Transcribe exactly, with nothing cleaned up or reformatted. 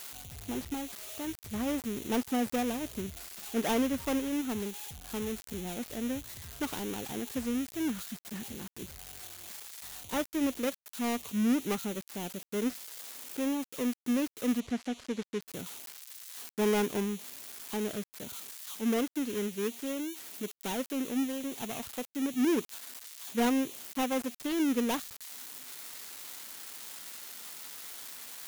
manchmal ganz leisen, manchmal sehr lauten. Und einige von ihnen haben uns, haben uns zum Jahresende noch einmal eine persönliche Nachricht dagelassen. Als wir mit Let's Talk Mutmacher gestartet sind, ging es uns nicht um die perfekte Geschichte, sondern um eine echte. Um Menschen, die ihren Weg gehen, mit Zweifeln, Umwegen, aber auch trotzdem mit Mut. Wir haben teilweise Tränen gelacht